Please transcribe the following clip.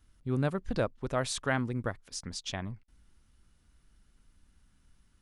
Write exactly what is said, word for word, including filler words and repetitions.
You will never put up with our scrambling breakfast, Miss Channing.